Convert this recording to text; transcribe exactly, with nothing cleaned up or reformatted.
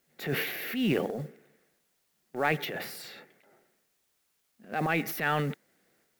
to feel righteous. That might sound